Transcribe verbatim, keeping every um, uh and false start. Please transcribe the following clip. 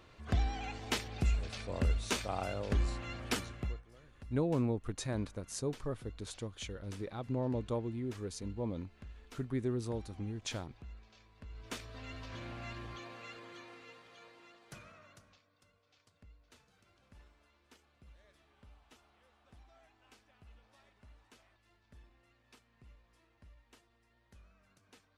As far as styles, no one will pretend that so perfect a structure as the abnormal double uterus in woman could be the result of mere chance.